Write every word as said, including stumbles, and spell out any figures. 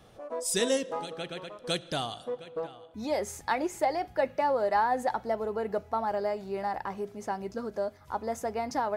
Celeb कट्टा. Yes, आणि celeb कट्ट्यावर आज आपल्या बरोबर गप्पा मारायला येणार आहेत, मी सांगितलं होतं, आपल्या सगळ्यांच्या आवड